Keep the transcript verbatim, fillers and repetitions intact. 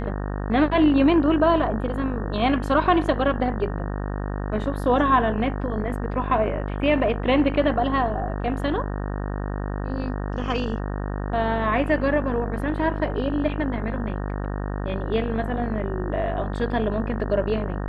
كده. انما اليومين دول بقى لا، انت لازم يعني، انا بصراحه نفسي اجرب دهب جدا. بشوف صورها على النت والناس بتروحها، تحسيها بقت ترند كده بقالها كام سنه. امم ده حقيقي. فعايزه اجرب اروح، بس انا مش عارفه ايه اللي احنا بنعمله هناك، يعني ايه ال- مثلا الانشطه اللي ممكن تجربيها هناك.